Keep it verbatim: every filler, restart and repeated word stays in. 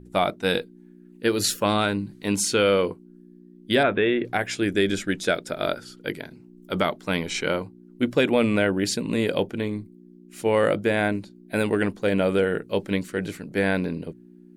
thought that it was fun. And so, yeah, they actually, they just reached out to us again about playing a show. We played one there recently, opening for a band, and then we're going to play another opening for a different band in